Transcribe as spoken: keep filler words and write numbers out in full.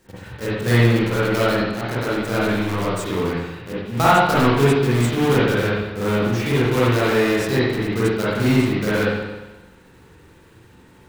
eh, temi per arrivare a catalizzare l'innovazione. Eh, bastano queste misure per eh, uscire fuori dalle sette di questa crisi, per